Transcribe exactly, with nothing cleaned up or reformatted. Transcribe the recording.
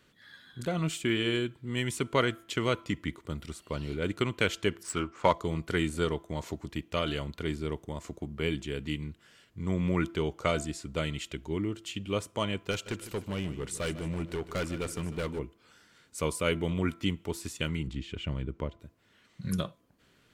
Da, nu știu, e, mie mi se pare ceva tipic pentru spanioli. Adică nu te aștepți să facă un trei zero cum a făcut Italia, un trei zero cum a făcut Belgia, din nu multe ocazii să dai niște goluri, ci la Spania te aștepți tocmai invers, să aibă multe ocazii, dar să nu dea gol. Sau să aibă mult timp posesia mingii și așa mai departe. Da.